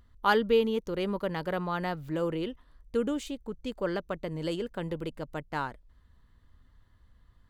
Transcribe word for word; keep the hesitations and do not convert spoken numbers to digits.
அல்பேனிய துறைமுக நகரமான வ்லோரில் துடுஷி குத்திக் கொல்லப்பட்ட நிலையில் கண்டுபிடிக்கப்பட்டார்.